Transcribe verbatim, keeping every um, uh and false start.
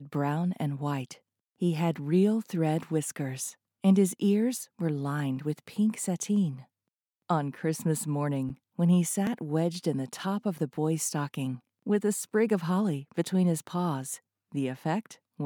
brown and white. He had real thread whiskers, and his ears were lined with pink sateen. On Christmas morning, when he sat wedged in the top of the boy's stocking, with a sprig of holly between his paws, the effect